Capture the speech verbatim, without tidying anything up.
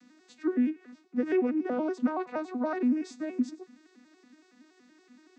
street. If they wouldn't know his mouth has writing these things.